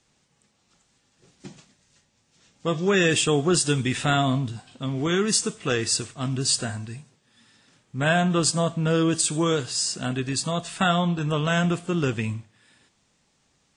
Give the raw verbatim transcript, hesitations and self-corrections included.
But where shall wisdom be found, and where is the place of understanding? Man does not know its worth, and it is not found in the land of the living.